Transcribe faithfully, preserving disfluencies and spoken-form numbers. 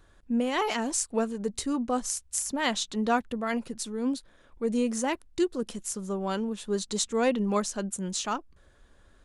May I ask whether the two busts smashed in Doctor Barnicott's rooms were the exact duplicates of the one which was destroyed in Morse Hudson's shop?